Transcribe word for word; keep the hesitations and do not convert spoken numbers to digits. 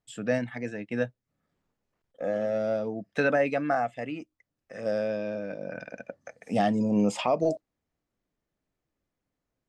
السودان حاجة زي كده. آه وابتدى بقى يجمع فريق آه يعني من أصحابه